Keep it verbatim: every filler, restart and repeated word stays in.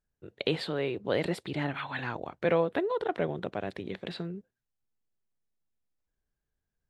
eso de poder respirar bajo el agua. Pero tengo otra pregunta para ti, Jefferson.